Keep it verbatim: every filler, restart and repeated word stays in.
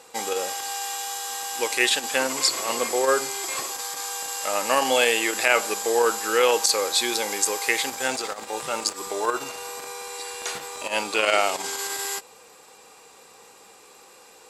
the location pins on the board. Uh, normally you'd have the board drilled so it's using these location pins that are on both ends of the board. And um,